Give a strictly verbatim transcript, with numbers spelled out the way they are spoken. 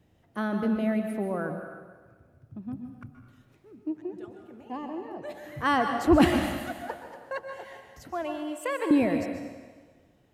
Um, been married for... Mm-hmm. Don't look at me. I don't know. Uh, tw- twenty-seven years.